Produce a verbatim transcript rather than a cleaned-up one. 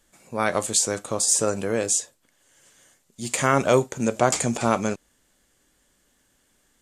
like obviously of course a cylinder is, you can't open the bag compartment.